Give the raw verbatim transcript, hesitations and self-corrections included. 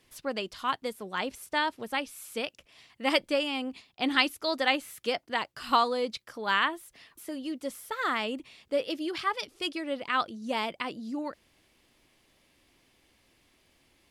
where they taught this life stuff. Was I sick that day in, in high school? Did I skip that college class? So you decide that if you haven't figured it out yet at your